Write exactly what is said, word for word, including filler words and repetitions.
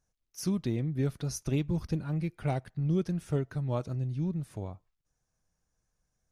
Zudem wirft das Drehbuch den Angeklagten nur den Völkermord an den Juden vor.